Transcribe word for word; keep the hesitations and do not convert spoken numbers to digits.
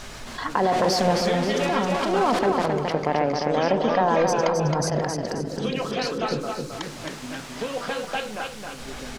A la persona se nos dice, no, no va a faltar mucho para eso, la verdad es que cada vez estamos más cerca.